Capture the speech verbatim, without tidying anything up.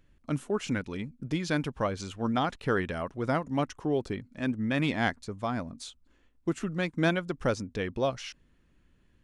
Unfortunately, these enterprises were not carried out without much cruelty and many acts of violence, which would make men of the present day blush.